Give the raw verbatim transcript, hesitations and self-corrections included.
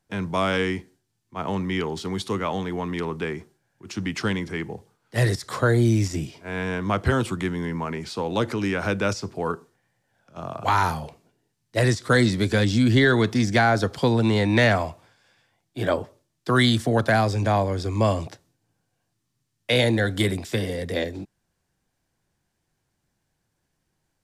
and buy my own meals. And we still got only one meal a day, which would be training table. That is crazy. And my parents were giving me money. So luckily I had that support. Uh, wow. That is crazy because you hear what these guys are pulling in now, you know, three, four thousand dollars a month, and they're getting fed. And